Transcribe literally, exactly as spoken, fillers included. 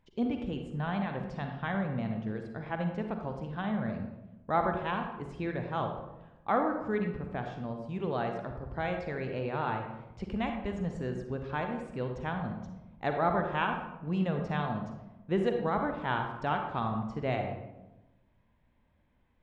indicates nine out of ten hiring managers are having difficulty hiring. Robert Half is here to help. Our recruiting professionals utilize our proprietary A I to connect businesses with highly skilled talent. At Robert Half, we know talent. Visit robert half dot com today.